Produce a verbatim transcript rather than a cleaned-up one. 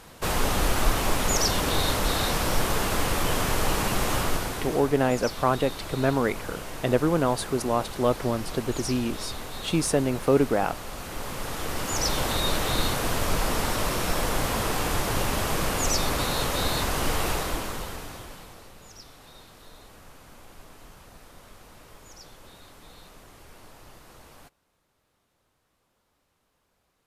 to organize a project to commemorate her and everyone else who has lost loved ones to the disease. She's sending photographs.